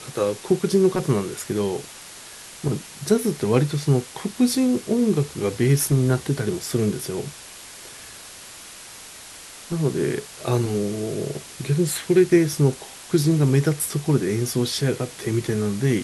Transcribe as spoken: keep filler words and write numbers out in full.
方、黒人の方なんですけど、まあ、ジャズって割とその黒人音楽がベースになってたりもするんですよ。なので、あのー逆にそれでその黒人が目立つところで演奏しやがってみたいなので